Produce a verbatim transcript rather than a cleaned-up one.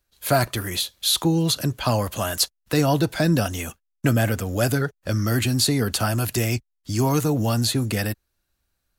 Factories, schools, and power plants, they all depend on you. No matter the weather, emergency, or time of day, you're the ones who get it